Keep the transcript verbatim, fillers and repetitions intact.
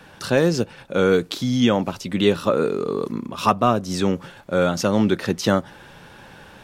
treize, euh, qui en particulier euh, rabat, disons, euh, un certain nombre de chrétiens